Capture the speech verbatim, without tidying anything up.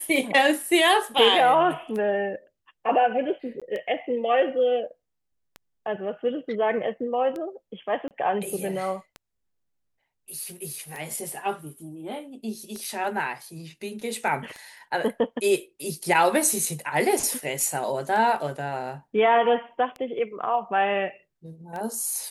Sehr, sehr fein. Durchaus, ne. Aber würdest du äh, essen Mäuse, also was würdest du sagen, essen Mäuse? Ich weiß es gar nicht so Ja, genau. ich, ich weiß es auch nicht. Ja, Ich, ich schaue nach. Ich bin gespannt. Aber ich, ich glaube, sie sind Allesfresser, oder? Oder Ja, das dachte ich eben auch, weil was?